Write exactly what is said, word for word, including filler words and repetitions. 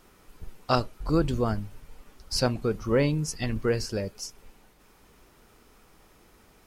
A good one. Some good rings and bracelets.